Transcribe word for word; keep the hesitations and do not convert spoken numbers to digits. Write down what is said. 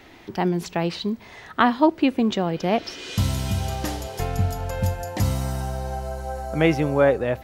demonstration. I hope you've enjoyed it. Amazing work there.